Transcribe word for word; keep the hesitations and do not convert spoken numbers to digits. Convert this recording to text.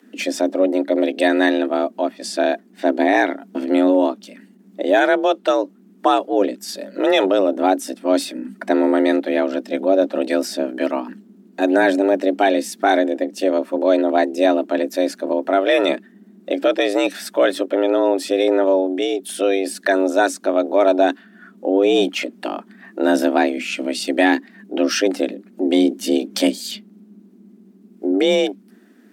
сотрудником регионального офиса эф бэ эр в Милуоки. Я работал по улице. Мне было двадцать восемь. К тому моменту я уже три года трудился в бюро. Однажды мы трепались с парой детективов убойного отдела полицейского управления, и кто-то из них вскользь упомянул серийного убийцу из канзасского города Уичито, называющего себя душитель Би Ти Кей. Би